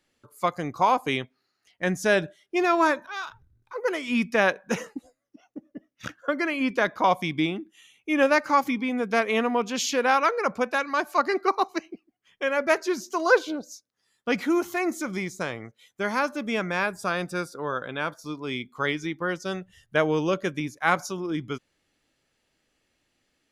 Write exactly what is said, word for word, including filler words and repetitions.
fucking coffee and said, you know what, I'm going to eat that. I'm going to eat that coffee bean. You know, that coffee bean that that animal just shit out, I'm going to put that in my fucking coffee. And I bet you it's delicious. Like, who thinks of these things? There has to be a mad scientist or an absolutely crazy person that will look at these absolutely bizarre